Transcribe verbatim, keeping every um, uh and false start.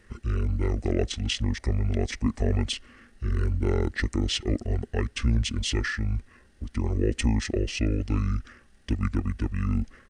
And uh, we've got lots of listeners coming, lots of great comments. And uh, check us out on iTunes, In Session with Darren Walters. Also the w w w